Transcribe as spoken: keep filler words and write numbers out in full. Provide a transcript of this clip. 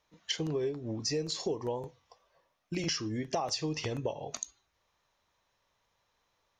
称为五间错庄，隶属于大邱田堡。